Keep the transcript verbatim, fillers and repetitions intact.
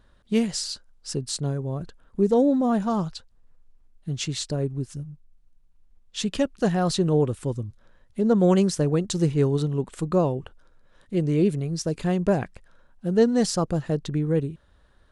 "Yes," said Snow White, "with all my heart." And she stayed with them. She kept the house in order for them. In the mornings they went to the hills and looked for gold. In the evenings they came back, and then their supper had to be ready.